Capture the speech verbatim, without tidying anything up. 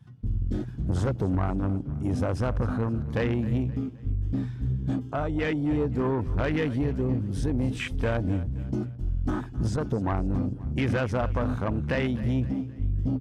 за туманом и за запахом тайги. А я еду, а я еду за мечтами, за туманом и за запахом тайги.